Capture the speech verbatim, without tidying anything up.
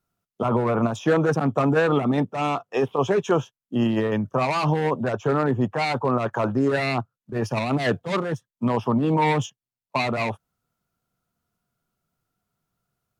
La Gobernación de Santander lamenta estos hechos y en trabajo de acción unificada con la Alcaldía de Sabana de Torres nos unimos para